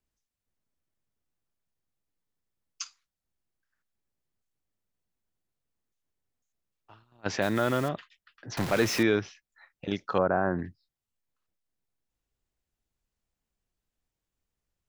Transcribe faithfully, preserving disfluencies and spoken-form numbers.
Ah, o sea, no, no, no. Son parecidos. El Corán.